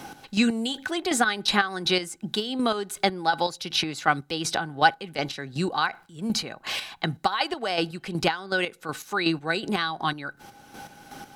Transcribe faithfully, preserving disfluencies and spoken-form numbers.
Uniquely designed challenges, game modes, and levels to choose from based on what adventure you are into. And by the way, you can download it for free right now on your